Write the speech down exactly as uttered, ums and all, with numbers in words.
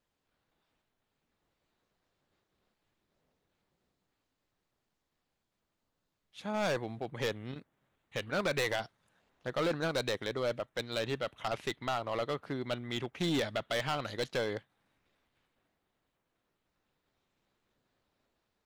ใช่ผมผมเห็นเห็นมาตั้งแต่เด็กอะแล้วก็เล่นมาตั้งแต่เด็กเลยด้วยแบบเป็นอะไรที่แบบคลาสสิกมากเนาะแล้วก็คือมันมีทุกที่อะแบบไปห้างไหนก็เจอ